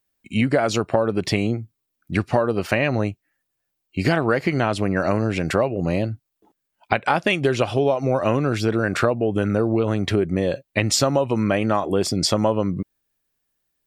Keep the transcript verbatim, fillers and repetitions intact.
you guys are part of the team. You're part of the family. You got to recognize when your owner's in trouble, man. I, I think there's a whole lot more owners that are in trouble than they're willing to admit. And some of them may not listen. Some of them